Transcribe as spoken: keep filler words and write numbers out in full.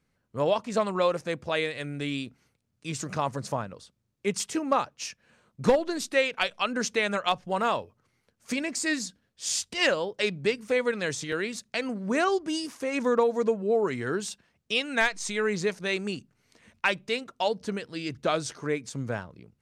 Milwaukee's on the road if they play in the Eastern Conference Finals. It's too much. Golden State, I understand they're up one oh. Phoenix is still a big favorite in their series and will be favored over the Warriors in that series if they meet. I think ultimately it does create some value.